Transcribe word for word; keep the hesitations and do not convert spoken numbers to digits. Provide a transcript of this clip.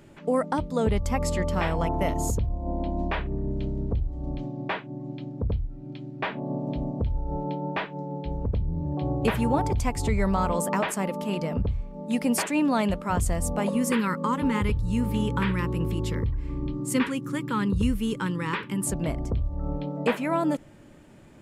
or upload a texture tile like this. If you want to texture your models outside of K D I M, you can streamline the process by using our automatic U V unwrapping feature. Simply click on U V Unwrap and submit. If you're on the